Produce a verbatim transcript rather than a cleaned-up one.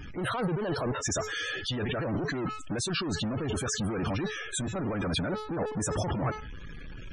Une phrase de Donald Trump, c'est ça, qui a déclaré en gros que la seule chose qui m'empêche de faire ce qu'il veut à l'étranger, ce n'est pas le droit international, non, mais sa propre morale.